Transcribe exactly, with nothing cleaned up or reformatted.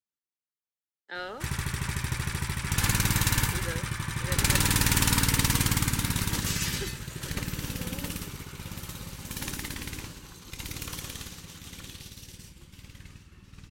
اه، ايه ده؟ غريبة دي.